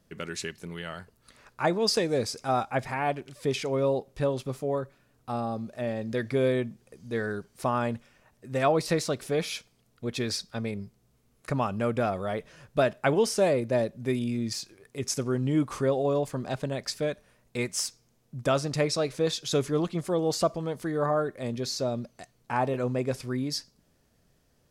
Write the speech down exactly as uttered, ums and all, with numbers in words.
better shape than we are. I will say this. Uh, I've had fish oil pills before, um, and they're good. They're fine. They always taste like fish, which is, I mean, come on, no duh, right? But I will say that these, it's the Renew Krill Oil from F N X Fit. It's doesn't taste like fish. So if you're looking for a little supplement for your heart and just some added omega threes,